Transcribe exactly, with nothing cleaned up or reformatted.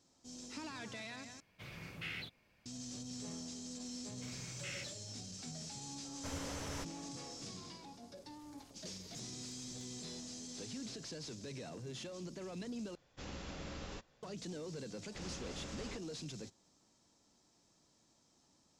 Hello there. The huge success of Big Al has shown that there are many millions who like to know that at the flick of a switch, they can listen to the